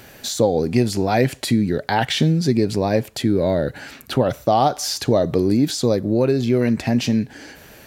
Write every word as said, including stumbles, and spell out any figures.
soul. It gives life to your actions. It gives life to our to our thoughts, to our beliefs. So like, what is your intention